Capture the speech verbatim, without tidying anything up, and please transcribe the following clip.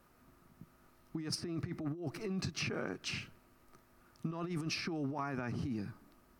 We are seeing people walk into church not even sure why they're here.